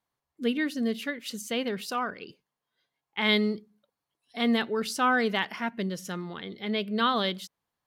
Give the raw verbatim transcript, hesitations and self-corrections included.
leaders in the church to say they're sorry and and that we're sorry that happened to someone and acknowledge